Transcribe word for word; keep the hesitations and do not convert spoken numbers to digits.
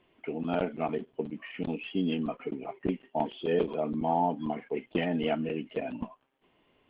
tournage dans les productions cinématographiques françaises, allemandes, majoritaines et américaines.